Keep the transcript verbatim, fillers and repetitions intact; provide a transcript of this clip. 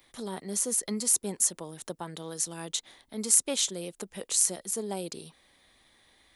Politeness is indispensable if the bundle is large, and especially if the purchaser is a lady.